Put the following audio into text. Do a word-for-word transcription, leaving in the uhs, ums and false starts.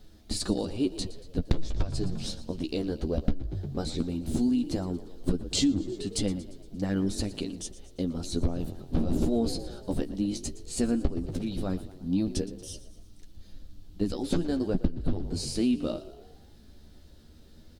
To score a hit, the push button on the end of the weapon must remain fully down for two to ten nanoseconds and must arrive with a force of at least seven point three five newtons. There's also another weapon called the Saber.